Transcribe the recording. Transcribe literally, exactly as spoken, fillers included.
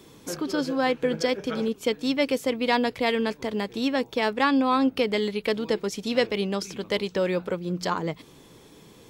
Discusso su vari progetti ed iniziative che serviranno a creare un'alternativa e che avranno anche delle ricadute positive per il nostro territorio provinciale.